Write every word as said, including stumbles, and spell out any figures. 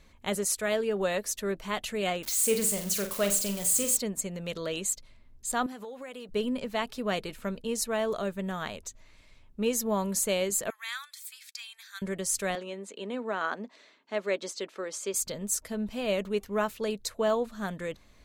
As Australia works to repatriate citizens requesting assistance in the Middle East, some have already been evacuated from Israel overnight. Miz Wong says around fifteen hundred Australians in Iran have registered for assistance, compared with roughly twelve hundred